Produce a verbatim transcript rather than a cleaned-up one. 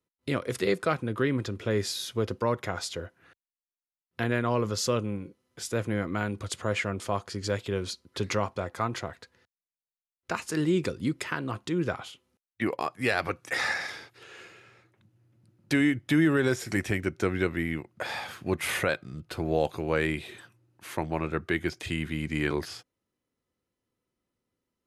you know, if they've got an agreement in place with a broadcaster, and then all of a sudden Stephanie McMahon puts pressure on Fox executives to drop that contract, that's illegal. You cannot do that. You, uh, yeah, but do you do you realistically think that W W E would threaten to walk away from one of their biggest T V deals